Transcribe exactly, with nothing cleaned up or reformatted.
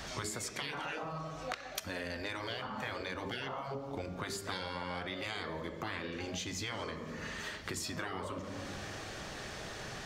questa scheda eh, Nero Mette o Nero Peco con questo rilievo che poi è l'incisione che si trova sul